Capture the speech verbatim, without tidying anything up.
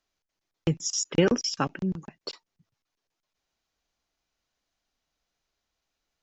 It's still sopping wet.